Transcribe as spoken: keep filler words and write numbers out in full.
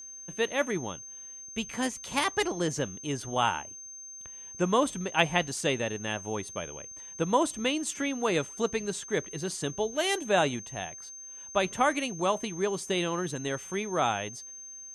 benefit everyone. Because capitalism is why. The most, I had to say that in that voice, by the way. The most mainstream way of flipping the script is a simple land value tax. By targeting wealthy real estate owners and their free rides,